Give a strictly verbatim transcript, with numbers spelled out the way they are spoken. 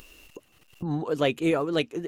like, you know, like